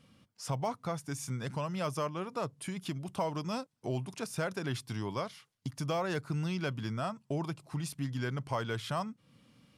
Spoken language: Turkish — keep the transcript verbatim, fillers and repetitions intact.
Sabah gazetesinin ekonomi yazarları da TÜİK'in bu tavrını oldukça sert eleştiriyorlar. İktidara yakınlığıyla bilinen, oradaki kulis bilgilerini paylaşan